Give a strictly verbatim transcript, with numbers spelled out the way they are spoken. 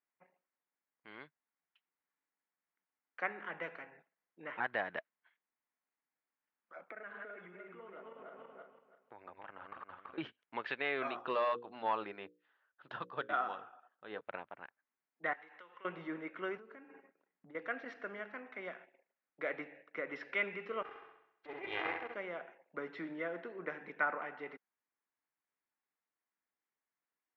Hmm? Kan ada kan? Nah. Ada, ada. Pernah ke Uniqlo nggak? Oh, nggak pernah, nggak pernah. Ih, maksudnya Uniqlo oh. Mall ini. Toko di oh. mall. Oh iya, pernah, pernah. Dan di toko di Uniqlo itu kan, dia kan sistemnya kan kayak nggak di nggak di scan gitu loh. Jadi yeah. itu kayak bajunya itu udah ditaruh aja di